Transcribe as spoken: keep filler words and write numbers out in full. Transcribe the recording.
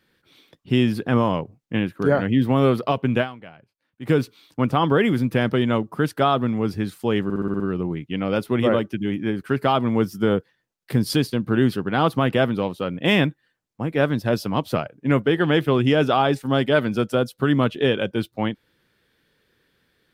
his M O in his career. Yeah. You know, he was one of those up and down guys. Because when Tom Brady was in Tampa, you know, Chris Godwin was his flavor of the week. You know, that's what he right. liked to do. Chris Godwin was the consistent producer. But now it's Mike Evans all of a sudden. And Mike Evans has some upside. You know, Baker Mayfield, he has eyes for Mike Evans. That's that's pretty much it at this point.